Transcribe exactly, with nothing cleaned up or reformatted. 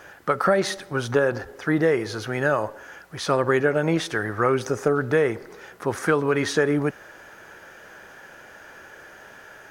But Christ was dead three days, as we know. We celebrated on Easter. He rose the third day, fulfilled what he said he would.